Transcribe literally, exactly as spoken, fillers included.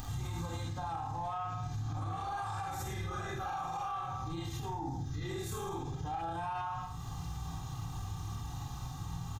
berita hoak, aksi berita hoak, isu, isu, sara,